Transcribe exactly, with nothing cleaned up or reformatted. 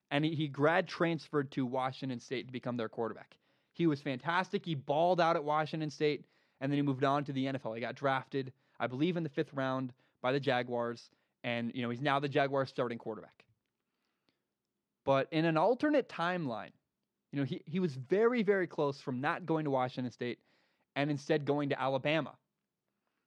and he, he grad transferred to Washington State to become their quarterback. He was fantastic. He balled out at Washington State, and then he moved on to the N F L. He got drafted, I believe, in the fifth round by the Jaguars, and you know he's now the Jaguars' starting quarterback. But in an alternate timeline, you know he, he was very, very close from not going to Washington State and instead going to Alabama.